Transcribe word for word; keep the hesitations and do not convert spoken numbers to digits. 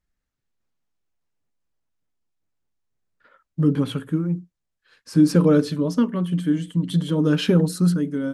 Bah, bien sûr que oui. C'est c'est relativement simple, hein. Tu te fais juste une petite viande hachée en sauce avec de la,